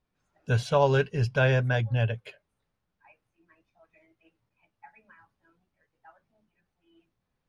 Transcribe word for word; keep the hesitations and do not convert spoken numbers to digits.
The solid is diamagnetic.